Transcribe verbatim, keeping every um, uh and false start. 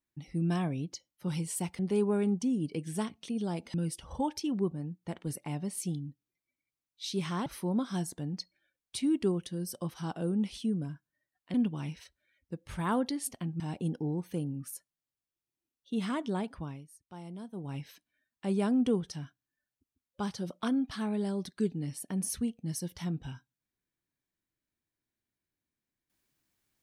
who married for his second. They were indeed exactly like the most haughty woman that was ever seen. She had a former husband, two daughters of her own humour, and wife, the proudest and her in all things. He had likewise, by another wife, a young daughter, but of unparalleled goodness and sweetness of temper.